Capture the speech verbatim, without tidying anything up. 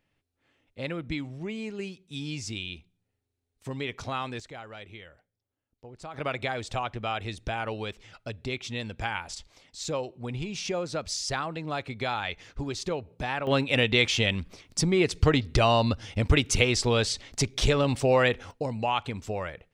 And it would be really easy for me to clown this guy right here. But we're talking about a guy who's talked about his battle with addiction in the past. So when he shows up sounding like a guy who is still battling an addiction, to me it's pretty dumb and pretty tasteless to kill him for it or mock him for it.